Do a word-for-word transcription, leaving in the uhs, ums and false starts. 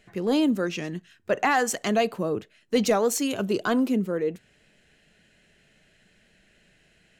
Capuleian version, but as, and I quote, the jealousy of the unconverted